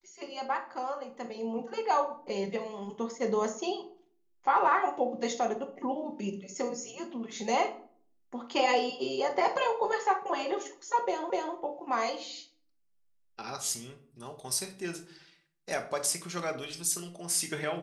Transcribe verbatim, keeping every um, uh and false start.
Seria bacana e também muito legal é, ver um torcedor assim falar um pouco da história do clube, dos seus ídolos, né? Porque aí, até para eu conversar com ele, eu fico sabendo mesmo um pouco mais. Ah, sim, não, com certeza. É, pode ser que os jogadores você não consiga realmente